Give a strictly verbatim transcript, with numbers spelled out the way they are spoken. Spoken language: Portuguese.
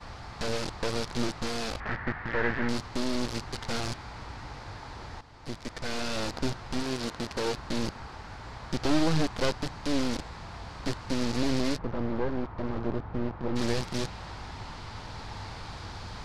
ela, ela começou a se história de motivos e ficar, e ficar confusa, pensar assim. Então ela retrata esse, esse momento da mulher, esse amadurecimento da mulher,